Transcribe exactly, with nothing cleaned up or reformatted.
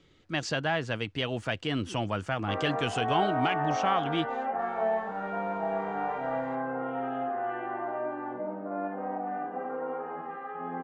Mercedes avec Pierrot Fakin, ça, on va le faire dans quelques secondes. Marc Bouchard, lui...